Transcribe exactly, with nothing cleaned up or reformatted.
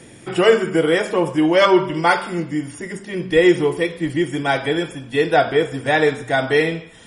joins the rest of the world marking the sixteen days of activism against gender-based violence campaign